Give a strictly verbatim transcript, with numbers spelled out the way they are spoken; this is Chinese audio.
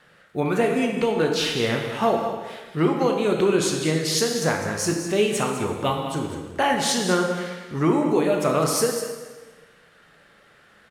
我们在运动的前后，如果你有多的时间伸展呢，是非常有帮助的。但是呢，如果要找到伸